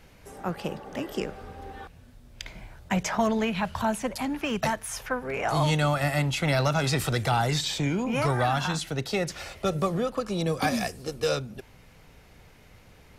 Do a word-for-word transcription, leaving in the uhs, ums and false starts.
Okay, thank you. I totally have closet envy. That's for real. You know, and, and Trini, I love how you say for the guys too, yeah. Garages for the kids. But but real quickly, you know, I, I, the, the